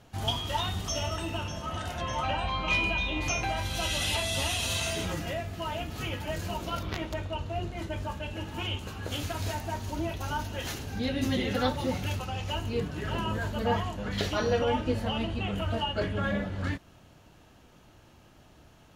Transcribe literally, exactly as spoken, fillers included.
ये भी मेरी तरफ से ये मेरा पार्लियामेंट के समय की बैठक कर रही हूँ।